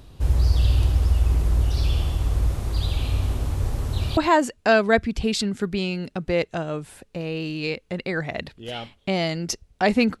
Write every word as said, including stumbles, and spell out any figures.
Has a reputation for being a bit of a an airhead. Yeah. And I think